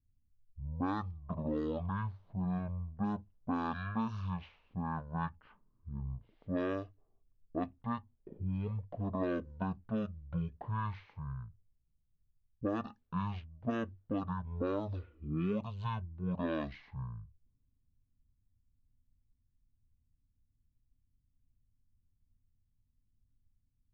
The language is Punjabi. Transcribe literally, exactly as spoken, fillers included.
ਮੈਡਰਾਨੀ ਫਿਲਮ ਦੇ ਪਹਿਲੇ ਹਿੱਸੇ ਵਿੱਚ ਹਿੰਸਾ ਅਤੇ ਖੂਨ ਖਰਾਬੇ ਤੋਂ ਦੁਖੀ ਸੀ, ਪਰ ਇਸ ਦਾ ਪਰਿਮਾਣ ਹੋਰ ਵੀ ਬੁਰਾ ਸੀ।